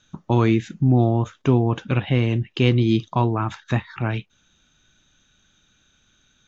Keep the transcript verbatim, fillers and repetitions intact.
oedd modd dod yr hen geni olaf ddechrau.